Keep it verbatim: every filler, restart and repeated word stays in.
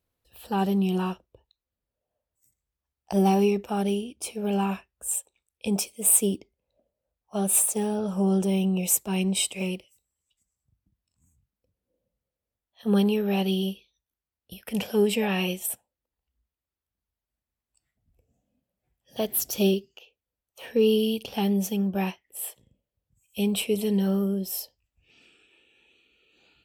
to flatten your lap. Allow your body to relax into the seat while still holding your spine straight. And when you're ready, you can close your eyes. Let's take three cleansing breaths in through the nose